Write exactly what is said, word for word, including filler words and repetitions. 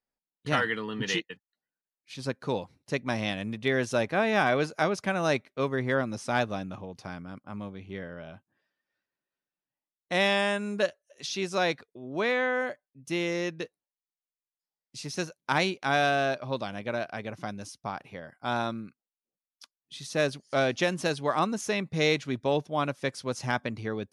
Yeah. Target eliminated. She, she's like, cool, take my hand. And Nadira's like, oh yeah, I was I was kind of like over here on the sideline the whole time. I'm I'm over here. Uh... And she's like, where did she says I uh hold on, I gotta I gotta find this spot here. Um She says, uh, Jen says, we're on the same page. We both want to fix what's happened here with